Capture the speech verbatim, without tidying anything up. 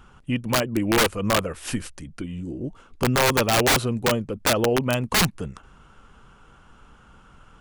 It might be worth another fifty to you to know that I wasn't going to tell Old Man Compton.